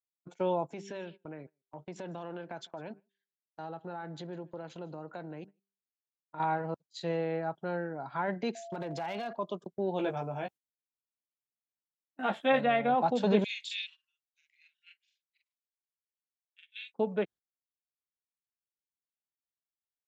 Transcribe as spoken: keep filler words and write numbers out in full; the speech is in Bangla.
মাত্র অফিসের মানে অফিসের ধরনের কাজ করেন, তাহলে আপনার আট জিবির উপরে আসলে দরকার নাই। আর হচ্ছে আপনার হার্ড ডিস্ক মানে জায়গা কতটুকু হলে ভালো হয়? আসলে আ জায়গাও খুব পাঁচশো জিবি বেশি খুব বে